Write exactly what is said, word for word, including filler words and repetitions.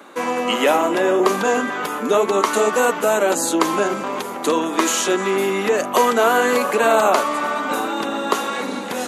Ja ne umem mnogo toga da razumem, to više nije onaj grad.